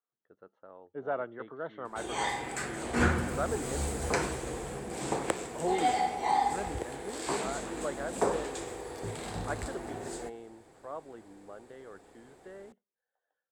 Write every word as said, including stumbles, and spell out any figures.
because that's how. Is that on your progression you. or my progression? Because I'm in the engine. Oh, I'm in the engine? Uh, like, I've been. I could have beat the game probably Monday or Tuesday,